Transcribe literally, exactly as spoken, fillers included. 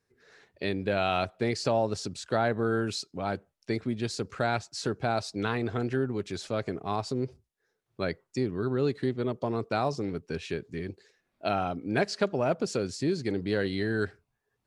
And uh, thanks to all the subscribers. I think we just surpassed surpassed nine hundred, which is fucking awesome. Like, dude, we're really creeping up on a thousand with this shit, dude. Um, next couple of episodes too is going to be our year